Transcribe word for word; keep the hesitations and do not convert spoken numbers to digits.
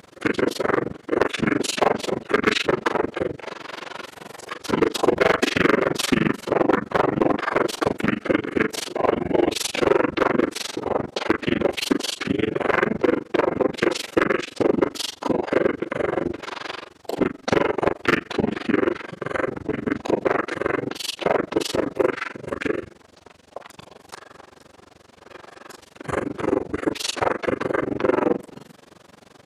pages and actually saw some additional content. So let's go back here and see if our download has completed. It's almost uh, done. It's on thirteen of sixteen and the download just finished. So let's go ahead and click the update tool here and we will go back and start the server again. And uh, we have started and uh,